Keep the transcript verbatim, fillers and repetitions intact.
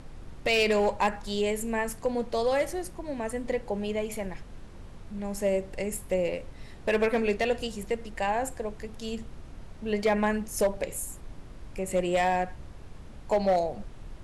pero aquí es más como todo eso es como más entre comida y cena. No sé, este, pero por ejemplo ahorita lo que dijiste picadas, creo que aquí le llaman sopes, que sería como